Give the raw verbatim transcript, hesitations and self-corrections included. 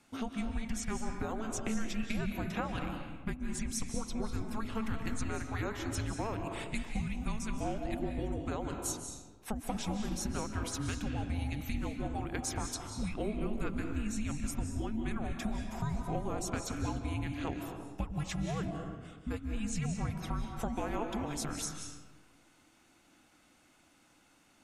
will help you rediscover balance, energy, and vitality. Magnesium supports more than three hundred enzymatic reactions in your body, including those involved in hormonal balance. From functional medicine doctors to mental well-being and female hormone experts, we all know that magnesium is the one mineral to improve all aspects of well-being and health. But which one? Magnesium Breakthrough from Bioptimizers.